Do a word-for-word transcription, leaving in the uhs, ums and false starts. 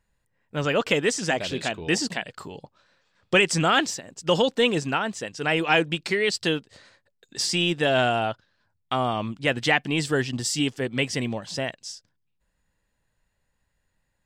And I was like, okay, this is actually is kind cool. of this is kind of cool. But it's nonsense. The whole thing is nonsense. And I I would be curious to see the um yeah, the Japanese version to see if it makes any more sense.